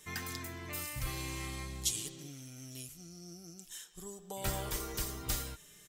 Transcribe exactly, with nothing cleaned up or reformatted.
จิตนิ่งรู้บอก